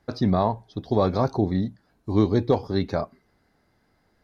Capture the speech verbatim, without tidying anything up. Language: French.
Le bâtiment se trouve à Cracovie, rue Retoryka.